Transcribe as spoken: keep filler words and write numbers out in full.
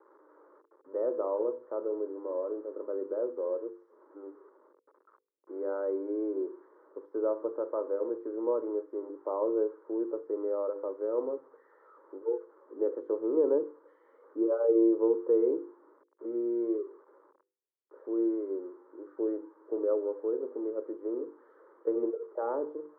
dez aulas, cada uma de uma hora, então eu trabalhei dez horas. Hum. E aí eu precisava passar com a Velma, eu tive uma horinha assim de pausa, eu fui, passei meia hora com a Velma, minha cachorrinha, né? E aí voltei e fui, e fui comer alguma coisa, comi rapidinho, terminei tarde,